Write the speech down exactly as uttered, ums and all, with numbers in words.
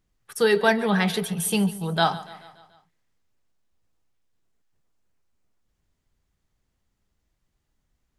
作为观众还是挺幸福的。